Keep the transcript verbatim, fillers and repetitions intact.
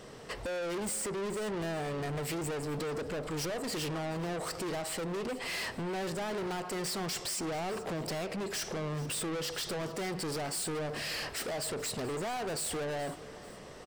é inserida na, na, na vida do, do próprio jovem, ou seja, não, não o retira à família, mas dá-lhe uma atenção especial com técnicos, com pessoas que estão atentos à sua, à sua personalidade, à sua